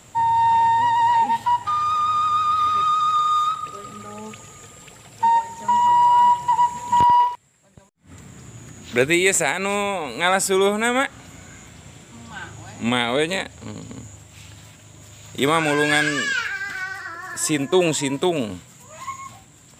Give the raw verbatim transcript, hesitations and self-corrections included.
Berarti ieu sanu ngalas suluhna mak? Emak we nya. Ieu mah mulungan sintung-sintung.